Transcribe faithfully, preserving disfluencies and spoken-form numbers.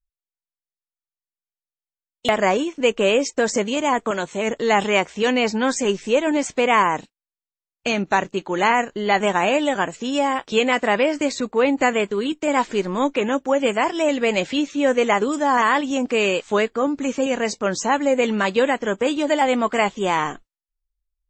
Y a raíz de que esto se diera a conocer, las reacciones no se hicieron esperar. En particular, la de Gael García, quien a través de su cuenta de Twitter afirmó que no puede darle el beneficio de la duda a alguien que fue cómplice y responsable del mayor atropello de la democracia.